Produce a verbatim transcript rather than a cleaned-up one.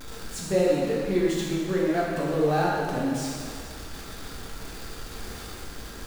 It's Betty that appears to be bringing up the little Appletons.